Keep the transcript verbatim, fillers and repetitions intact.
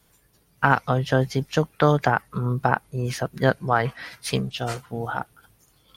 額外再接觸多達五百二十一位潛在顧客